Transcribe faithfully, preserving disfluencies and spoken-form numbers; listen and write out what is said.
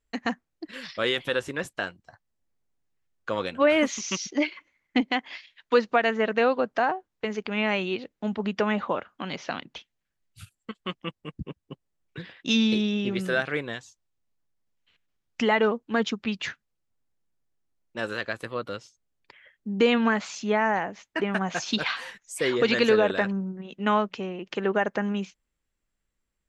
Oye, pero si no es tanta, ¿cómo que no? Pues, pues para ser de Bogotá, pensé que me iba a ir un poquito mejor, honestamente. ¿Y, y Y viste mm, las ruinas? claro, Machu Picchu, ¿Las te sacaste fotos? demasiadas, demasiadas. Se llena Oye, qué el lugar celular. tan, mi- no, qué, qué lugar tan